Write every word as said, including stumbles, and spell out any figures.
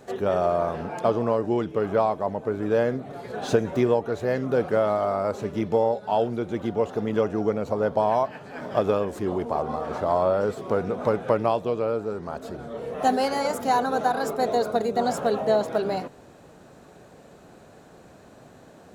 Que és un orgull per jo com a president sentir el que sent de que l'equip o un dels equips que millor juguen a la D P O és el Fiu i Palma. Això és, per, per, per nosaltres és el màxim. També deies que hi ha novetat respecte al partit en Espalmer.